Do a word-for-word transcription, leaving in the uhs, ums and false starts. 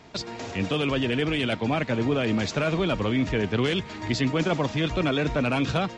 en todo el Valle del Ebro y en la comarca de Buda y Maestrazgo, en la provincia de Teruel, y se encuentra, por cierto, en alerta naranja